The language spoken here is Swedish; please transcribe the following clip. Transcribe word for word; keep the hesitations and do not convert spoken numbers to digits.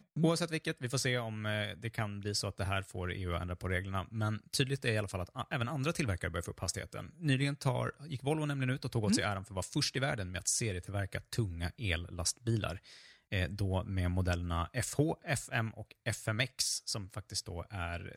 Mm. Oavsett vilket, vi får se om det kan bli så att det här får E U att ändra på reglerna. Men tydligt är i alla fall att även andra tillverkare börjar få upp hastigheten. Nyligen tar, gick Volvo nämligen ut och tog åt sig äran för att vara först i världen med att serietillverka tunga ellastbilar. Eh, då med modellerna F H, F M och F M X som faktiskt då är